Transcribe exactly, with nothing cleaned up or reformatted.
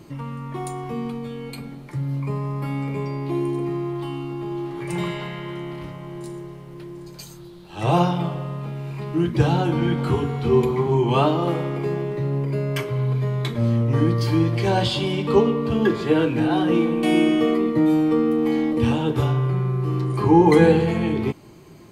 歌うことは難しいことじゃない、ただ声